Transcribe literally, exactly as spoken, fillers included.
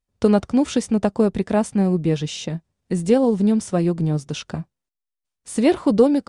то, наткнувшись на такое прекрасное убежище, сделал в нем свое гнездышко. Сверху домик